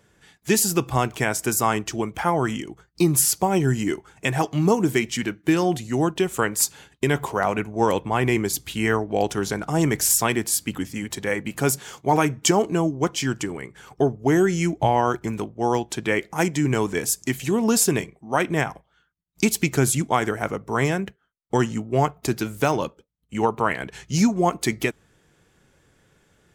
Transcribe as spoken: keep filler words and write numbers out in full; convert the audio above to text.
This is the podcast designed to empower you, inspire you, and help motivate you to build your difference in a crowded world. My name is Pierre Walters, and I am excited to speak with you today because while I don't know what you're doing or where you are in the world today, I do know this. If you're listening right now, it's because you either have a brand or you want to develop your brand. You want to get